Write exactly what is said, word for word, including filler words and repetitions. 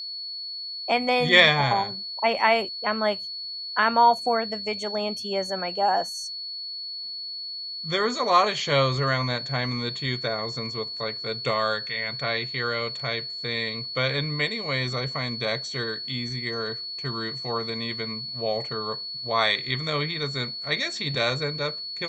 And then yeah, Yeah. I, I I'm like, I'm all for the vigilanteism, I guess. There was a lot of shows around that time in the two thousands with like the dark anti-hero type thing, but in many ways I find Dexter easier to root for than even Walter White, even though he doesn't, I guess he does end up killing